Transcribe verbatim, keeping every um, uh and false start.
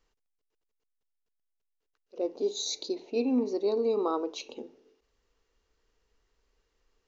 эротический фильм зрелые мамочки